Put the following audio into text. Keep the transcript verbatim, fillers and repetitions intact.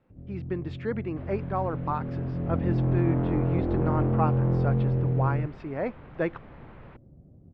He's been distributing eight dollar boxes of his food to Houston nonprofits such as the Y M C A. They